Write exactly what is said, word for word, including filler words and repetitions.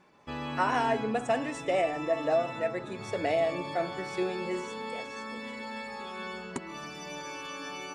Ah, you must understand that love never keeps a man from pursuing his